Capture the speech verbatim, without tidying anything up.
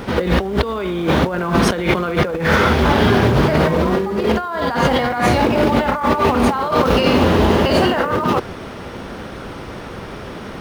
el punto y bueno, salir con la victoria. Un poquito la celebración que es un error no forzado, porque es el error no forzado.